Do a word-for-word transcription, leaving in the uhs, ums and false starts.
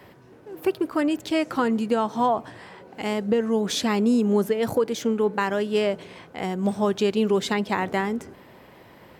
فکر میکنید که کاندیداها به روشنی موضع خودشون رو برای مهاجرین روشن کردند؟